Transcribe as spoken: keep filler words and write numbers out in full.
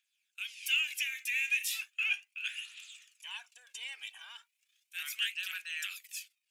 I'm Doctor Dammit! Doctor Dammit, huh? That's Doctor my Dammit.